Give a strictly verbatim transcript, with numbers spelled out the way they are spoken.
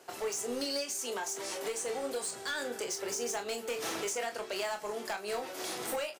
pues milésimas de segundos antes precisamente de ser atropellada por un camión, fue